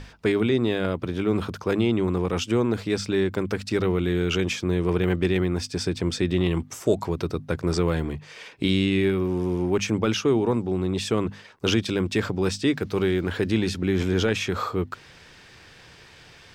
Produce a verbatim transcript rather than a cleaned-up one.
появление определенных отклонений у новорожденных, если контактировали женщины во время беременности с этим соединением, ПФОК вот этот так называемый. И очень большой урон был нанесен жителям тех областей, которые находились в близлежащих к